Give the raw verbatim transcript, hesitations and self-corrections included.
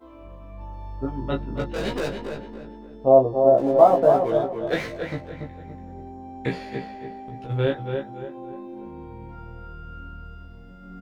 بس بس خالص انا بعرف اكل. انت فاهم؟